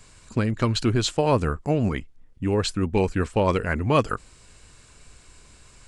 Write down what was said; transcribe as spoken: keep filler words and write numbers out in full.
Claim comes to his father only, yours through both your father and mother.